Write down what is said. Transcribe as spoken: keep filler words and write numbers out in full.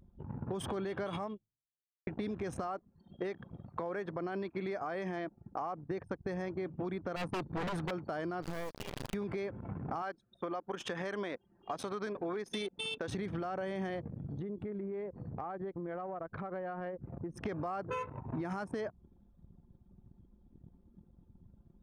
उसको लेकर हम टीम के साथ एक कवरेज बनाने के लिए आए हैं। आप देख सकते हैं कि पूरी तरह से पुलिस बल तैनात है, क्योंकि आज सोलापुर शहर में असदुद्दीन ओवैसी तशरीफ़ ला रहे हैं, जिनके लिए आज एक मेड़ावा रखा गया है। इसके बाद यहाँ से